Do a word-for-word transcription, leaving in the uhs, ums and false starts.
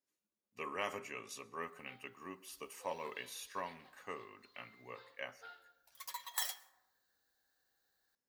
The Ravagers are broken into groups that follow a strong code and work ethic.